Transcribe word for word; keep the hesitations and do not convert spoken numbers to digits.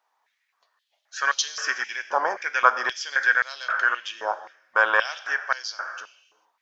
Sono censiti direttamente dalla Direzione Generale Archeologia, Belle Arti e Paesaggio.